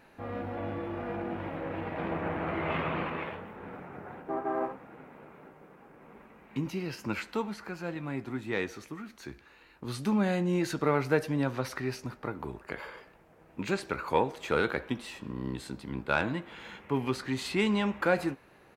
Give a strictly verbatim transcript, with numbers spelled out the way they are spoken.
Интересно, что бы сказали мои друзья и сослуживцы, вздумая они сопровождать меня в воскресных прогулках. Джаспер Холт, человек отнюдь не сентиментальный, по воскресеньям катит